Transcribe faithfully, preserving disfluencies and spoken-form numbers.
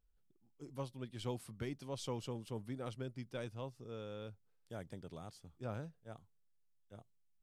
Was het omdat je zo verbeterd was, zo'n zo, zo winnaarsmentaliteit had? Uh... Ja, ik denk dat laatste. Ja, hè? Ja. ja.